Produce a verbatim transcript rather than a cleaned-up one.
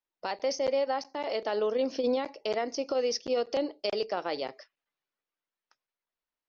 Batez ere dasta eta lurrin finak erantsiko dizkioten elikagaiak.